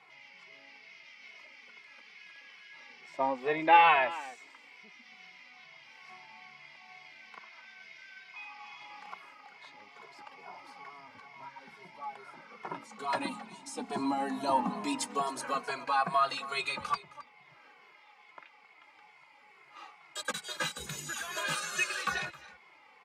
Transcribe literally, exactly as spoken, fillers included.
Sounds very nice. Scotty, sipping Merlot, beach bums bumping by Molly reggae.